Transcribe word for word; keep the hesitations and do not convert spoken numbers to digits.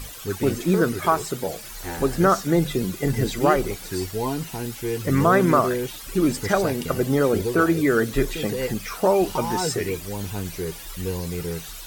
was even possible was not mentioned in his writings. In my mind, he was telling of a nearly thirty-year Egyptian control of the city. one hundred millimeters